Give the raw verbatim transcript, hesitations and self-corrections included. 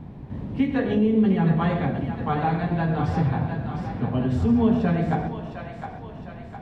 Kita ingin menyampaikan pandangan dan nasihat kepada semua syarikat